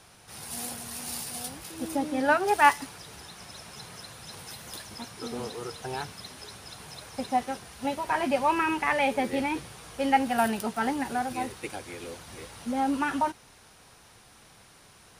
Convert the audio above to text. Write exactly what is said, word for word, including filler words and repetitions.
Bisa celong ya Pak? Urut tengah. Tiga kok, niku kali dek omam kali jadine pinten kilo niku paling nak loro kali. tiga kilo. Lah mak pon